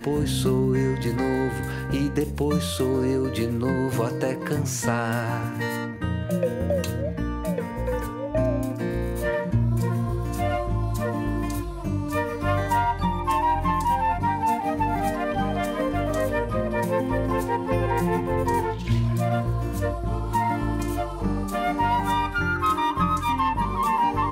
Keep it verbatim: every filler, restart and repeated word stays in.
Depois sou eu de novo, e depois sou eu de novo até cansar.